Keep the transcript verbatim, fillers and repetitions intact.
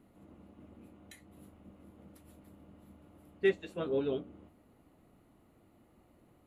Taste this one, Olong.